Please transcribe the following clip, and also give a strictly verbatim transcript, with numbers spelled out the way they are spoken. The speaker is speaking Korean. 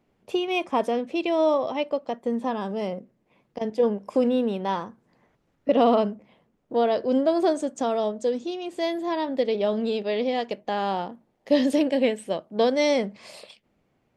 팀에 가장 필요할 것 같은 사람은 약간 좀 군인이나 그런 뭐라 운동선수처럼 좀 힘이 센 사람들을 영입을 해야겠다 그런 생각을 했어. 너는